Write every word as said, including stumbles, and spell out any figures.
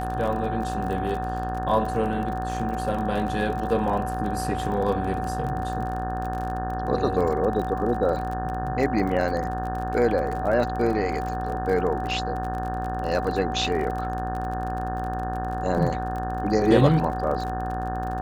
planların içinde bir antrenörlük düşünürsen bence bu da mantıklı bir seçim olabilirdi senin için. O da doğru, o da doğru da ne bileyim yani böyle hayat böyleye getirdi, böyle oldu işte. Yani yapacak bir şey yok. Yani ileriye Benim... bakmak lazım.